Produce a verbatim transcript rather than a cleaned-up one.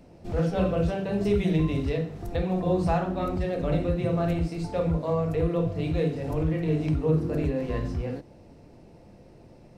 Personal consultancy બી લીધી છે, એમનું બહુ સારું કામ છે ને ઘણી બધી અમારી સિસ્ટમ ડેવલપ થઈ ગઈ છે, ઓલરેડી હજી ગ્રોથ કરી રહ્યા છીએ.